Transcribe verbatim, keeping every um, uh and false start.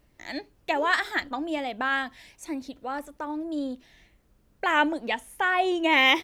แกว่าอาหารต้องมีอะไรบ้างฉันคิดว่าจะต้องมีปลาหมึกยัดไส้ไง